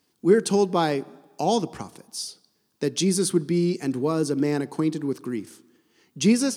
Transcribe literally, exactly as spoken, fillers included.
We're told by all the prophets that Jesus would be and was a man acquainted with grief. Jesus